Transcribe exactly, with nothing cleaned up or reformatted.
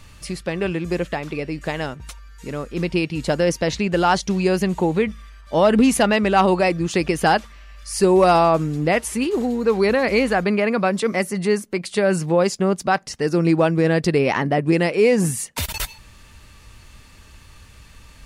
you spend a little bit of time together, you kind of, you know, imitate each other, especially the last two years in COVID. और भी समय मिला होगा एक दूसरे के साथ. So um, let's see who the winner is. I've been getting a bunch of messages, pictures, voice notes, but there's only one winner today, and that winner is...